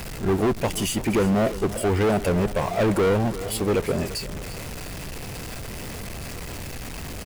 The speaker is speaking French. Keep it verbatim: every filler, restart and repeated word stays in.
Le groupe participe également au projet entamé par Al Gore pour sauver la planète.